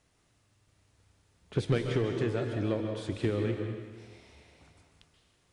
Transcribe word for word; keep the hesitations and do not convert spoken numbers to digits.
Just make sure it is actually locked securely.